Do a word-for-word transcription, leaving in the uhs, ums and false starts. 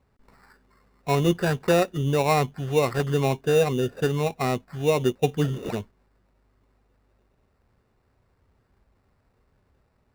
En aucun cas, il n'aura un pouvoir réglementaire, mais seulement un pouvoir de proposition.